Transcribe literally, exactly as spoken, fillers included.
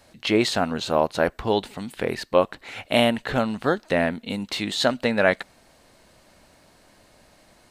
JSON results I pulled from Facebook and convert them into something that I